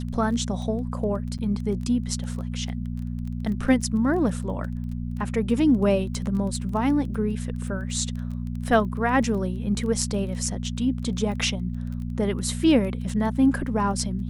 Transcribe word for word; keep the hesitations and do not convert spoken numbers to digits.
plunged the whole court into the deepest affliction, and Prince Mirliflor, after giving way to the most violent grief at first, fell gradually into a state of such deep dejection that it was feared if nothing could rouse him